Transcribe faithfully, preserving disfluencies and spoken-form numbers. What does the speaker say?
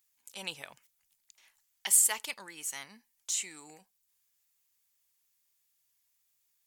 Anywho, a second reason to